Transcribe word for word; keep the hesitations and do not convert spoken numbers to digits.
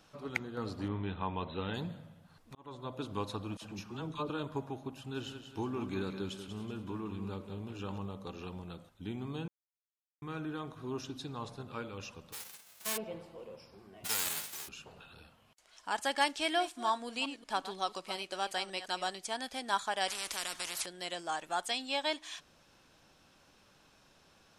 Քրդերենիրանց դիմումի համաձայն առանձնապես բացադրություն ունեմ, կադրային փոփոխություններ բոլոր գերատեսչությունում էր, բոլոր հիմնարկներում էր ժամանակ առ ժամանակ լինում են, այլ իրանք որոշեցին անցնել այլ աշխատանք։ Իրենց որոշումներ։ Արձագանքելով մամուլին Թաթուլ Հակոբյանի տված այն մեկնաբանությանը, թե նախարարի հետ հարաբերությունները լարված են եղել,